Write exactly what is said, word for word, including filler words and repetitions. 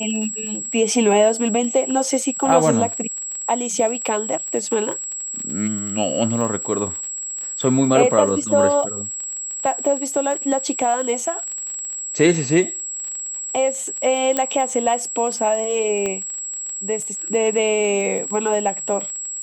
En diecinueve, dos mil veinte. No sé si Ah, conoces la bueno. actriz Alicia Vikander, ¿te suena? Mm, No, no lo recuerdo. Soy muy malo Eh, ¿te para has los nombres, visto, perdón. ta- te has visto la, la chica danesa? Sí, sí, sí. Es eh, la que hace la esposa de, de, este- de, de, bueno, del actor.